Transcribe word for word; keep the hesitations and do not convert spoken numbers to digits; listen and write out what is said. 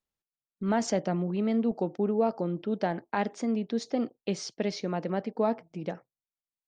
Masa eta mugimendu kopurua kontutan hartzen dituzten espresio matematikoak dira.